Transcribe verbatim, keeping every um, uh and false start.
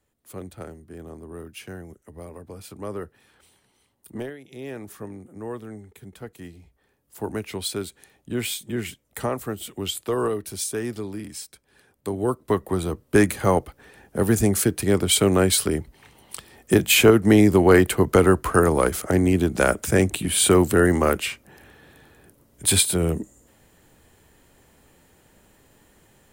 fun time being on the road sharing about our Blessed Mother. Mary Ann from Northern Kentucky, Fort Mitchell, says, your, your conference was thorough to say the least. The workbook was a big help. Everything fit together so nicely. It showed me the way to a better prayer life. I needed that. Thank you so very much. Just a